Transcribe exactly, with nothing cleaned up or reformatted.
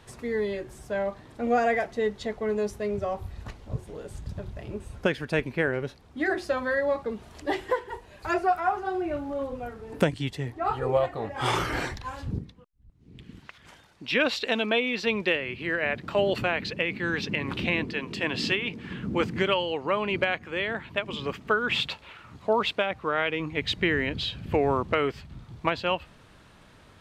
experience. So I'm glad I got to check one of those things off the list of things. Thanks for taking care of us. You're so very welcome. I was I was only a little nervous. Thank you too. You're welcome. Just an amazing day here at Colfax Acres in Canton, Tennessee, with good old Roni back there. That was the first horseback riding experience for both myself